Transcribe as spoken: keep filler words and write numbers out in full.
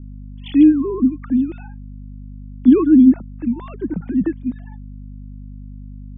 中央の国は夜になっても暖かいですね。